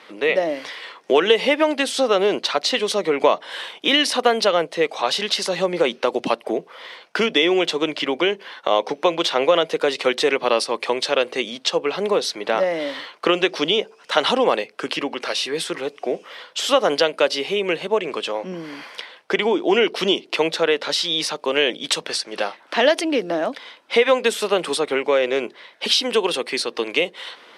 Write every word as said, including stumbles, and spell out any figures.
근데 네. 원래 해병대 수사단은 자체 조사 결과 일 사단장한테 과실치사 혐의가 있다고 봤고 그 내용을 적은 기록을 어, 국방부 장관한테까지 결재를 받아서 경찰한테 이첩을 한 거였습니다. 네. 그런데 군이 단 하루 만에 그 기록을 다시 회수를 했고 수사단장까지 해임을 해버린 거죠. 음. 그리고 오늘 군이 경찰에 다시 이 사건을 이첩했습니다. 달라진 게 있나요? 해병대 수사단 조사 결과에는 핵심적으로 적혀 있었던 게